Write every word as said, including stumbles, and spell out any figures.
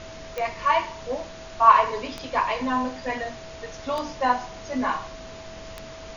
Der Kalkbruch war eine wichtige Einnahmequelle des Klosters Zinna.